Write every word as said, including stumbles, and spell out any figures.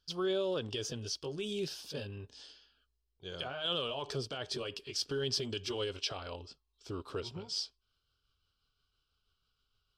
is real and gives him this belief. And yeah, I don't know. It all comes back to like experiencing the joy of a child through Christmas.